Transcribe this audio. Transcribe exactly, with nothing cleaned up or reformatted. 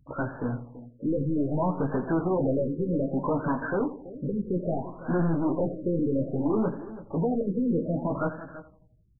Parce que le mouvement se fait toujours dans la zone la plus concentrée, donc c'est ça, le niveau externe de la cellule, dans la zone de concentration.